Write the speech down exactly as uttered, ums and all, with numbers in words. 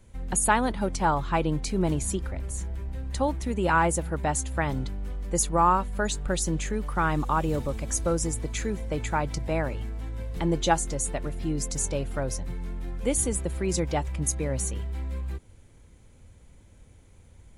A silent hotel hiding too many secrets. Told through the eyes of her best friend, this raw, first-person true crime audiobook exposes the truth they tried to bury, and the justice that refused to stay frozen. This is The Freezer Death Conspiracy.